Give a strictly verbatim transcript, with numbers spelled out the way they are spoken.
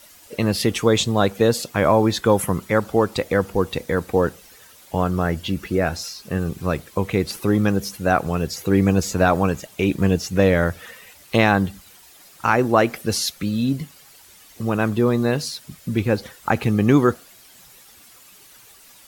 in a situation like this, I always go from airport to airport to airport on my G P S. And like, okay, it's three minutes to that one. It's three minutes to that one. It's eight minutes there. And I like the speed when I'm doing this because I can maneuver